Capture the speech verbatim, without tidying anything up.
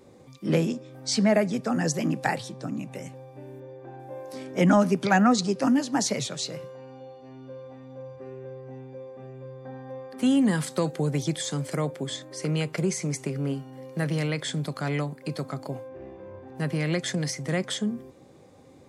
Λέει, σήμερα γείτονας δεν υπάρχει, τον είπε. Ενώ ο διπλανός γείτονας μας έσωσε. Τι είναι αυτό που οδηγεί τους ανθρώπους σε μια κρίσιμη στιγμή να διαλέξουν το καλό ή το κακό? Να διαλέξουν να συντρέξουν